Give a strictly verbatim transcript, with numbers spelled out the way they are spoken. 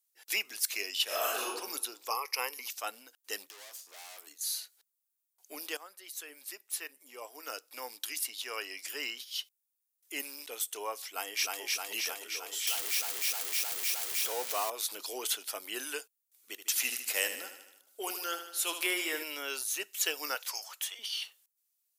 Wiebelskirche, kommen sie wahrscheinlich von dem Dorf Waris. Und die haben sich so im siebzehnten Jahrhundert, noch im dreißigjährigen Krieg, in das Dorf Leistrup niedergelassen. Da war es eine große Familie mit viel Kindern. Und so gehen siebzehnhundertfünfzig